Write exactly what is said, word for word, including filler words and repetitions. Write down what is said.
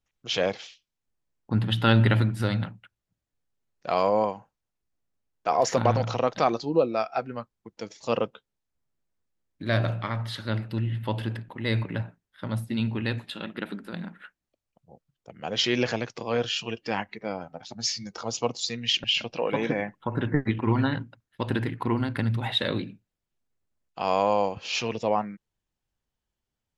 مش عارف. كنت بشتغل جرافيك ديزاينر. اه. لا ف اصلا بعد ما اتخرجت على طول ولا قبل ما كنت تتخرج؟ لا لا، قعدت شغال طول فترة الكلية كلها، خمس سنين كلية كنت شغال جرافيك ديزاينر. طب معلش، ايه اللي خلاك تغير الشغل بتاعك كده بعد خمس سنين؟ انت خمس برضه سنين مش مش فترة قليلة فترة يعني. فترة الكورونا فترة الكورونا كانت وحشة قوي. اه الشغل طبعا.